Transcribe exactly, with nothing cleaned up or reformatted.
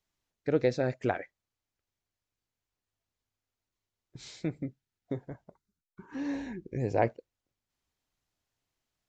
Creo que esa es clave. Exacto.